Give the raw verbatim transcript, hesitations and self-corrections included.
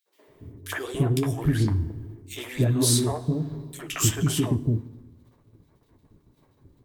Plus rien pour lui, et lui annonçant que tout ce que son